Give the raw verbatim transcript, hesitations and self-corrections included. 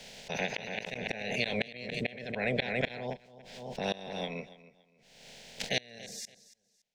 Uh, I think that, you know, maybe maybe the running back battle um, is